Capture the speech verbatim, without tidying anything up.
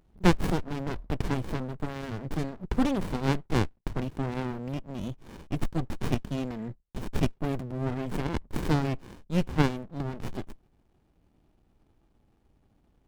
that's certainly not the case on the ground. And putting aside the twenty-four hour mutiny, it's good to check in and just check where the war is at. So Ukraine launched its